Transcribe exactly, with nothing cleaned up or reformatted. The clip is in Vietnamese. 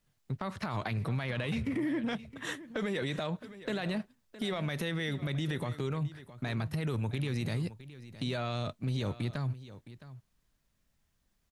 Phác thảo ảnh của mày ở đấy. Ơi mày hiểu ý tao? Tức là nhá, khi mà mày thay về mày đi về quá khứ đúng không? Mày mà thay đổi một cái điều gì đấy thì uh, mày hiểu ý tao.